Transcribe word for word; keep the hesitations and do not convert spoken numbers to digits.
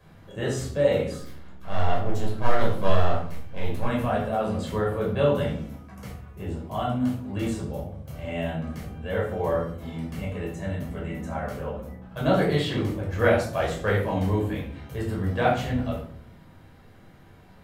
This space, uh, which is part of uh, a twenty-five thousand square foot building, is unleasable, and therefore you can't get a tenant for the entire building. Another issue addressed by spray foam roofing is the reduction of